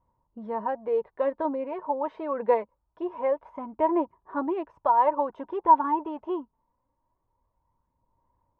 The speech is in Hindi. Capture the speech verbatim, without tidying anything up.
यह देखकर तो मेरे होश ही उड़ गए कि हेल्थ सेंटर ने हमें एक्सपायर हो चुकी दवाएं दी थी।